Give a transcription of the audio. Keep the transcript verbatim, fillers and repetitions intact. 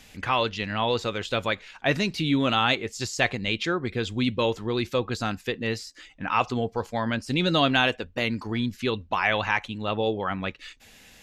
and collagen and all this other stuff. Like, I think to you and I, it's just second nature because we both really focus on fitness and optimal performance. And even though I'm not at the Ben Greenfield biohacking level where I'm like